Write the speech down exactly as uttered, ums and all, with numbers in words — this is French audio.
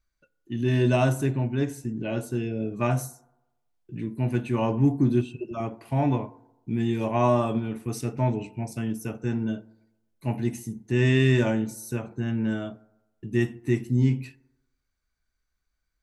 Il est là assez complexe, il est assez euh, vaste. Du coup, en fait, il y aura beaucoup de choses à apprendre, mais il y aura, mais il faut s'attendre, je pense, à une certaine complexité, à une certaine euh, des techniques